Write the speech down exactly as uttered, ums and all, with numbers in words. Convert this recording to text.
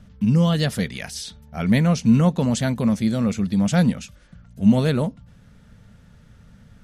no haya ferias, al menos no como se han conocido en los últimos años. Un modelo